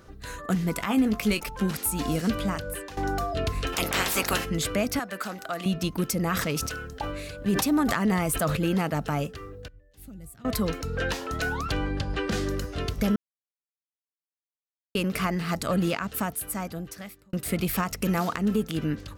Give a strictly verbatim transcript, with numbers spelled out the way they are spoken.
Und mit einem Klick bucht sie ihren Platz. Ein paar Sekunden später bekommt Olli die gute Nachricht. Wie Tim und Anna ist auch Lena dabei. Volles Auto. Der gehen kann, hat Olli Abfahrtszeit und Treffpunkt für die Fahrt genau angegeben